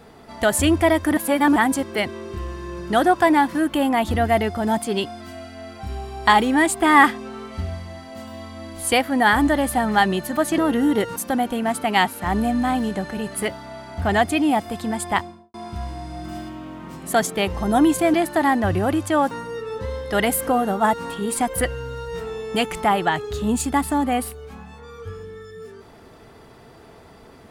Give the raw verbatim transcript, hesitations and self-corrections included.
都心から車でさんじゅっぷん、のどかな風景が広がるこの地にありました。シェフのアンドレさんは三つ星のルールを務めていましたが、さんねんまえに独立。この地にやってきました。そしてこの店レストランの料理長、ドレスコードは T シャツ、ネクタイは禁止だそうです。